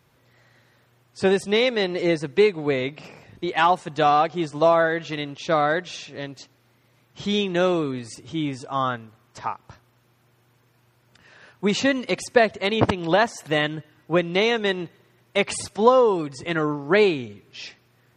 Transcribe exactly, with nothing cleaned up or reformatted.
So this Naaman is a bigwig, the alpha dog. He's large and in charge, and he knows he's on top. We shouldn't expect anything less than when Naaman explodes in a rage